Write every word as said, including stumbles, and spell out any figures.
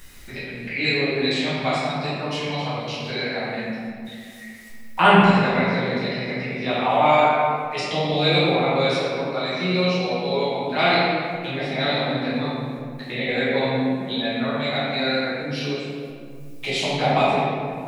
eh, riego de dimensión bastante próximos a lo que sucede realmente. Antes de la aparición de la inteligencia artificial, ahora estos modelos van a poder ser fortalecidos o todo lo contrario, investigadamente no, que tiene que ver con la enorme cantidad de recursos que son capaces